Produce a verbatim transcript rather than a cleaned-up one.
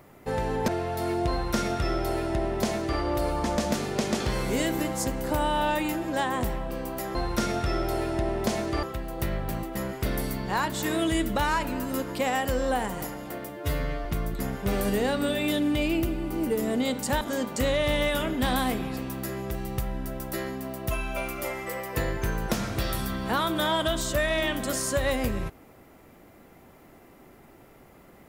If it's a car you like, I'd surely buy you a Cadillac. Whatever you need, any time of the day or night. I'm not ashamed to say